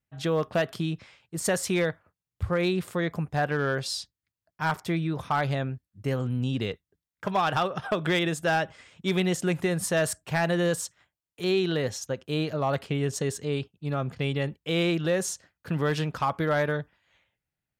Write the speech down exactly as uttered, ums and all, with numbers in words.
Joel Klettke. It says here, pray for your competitors. After you hire him, they'll need it. Come on, how, how great is that? Even his LinkedIn says Canada's A-list, like A, a lot of Canadians say A, you know, I'm Canadian, A-list conversion copywriter.